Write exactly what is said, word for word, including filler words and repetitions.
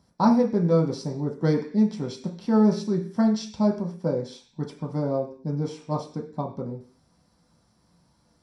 I had been noticing with great interest the curiously French type of face which prevailed in this rustic company.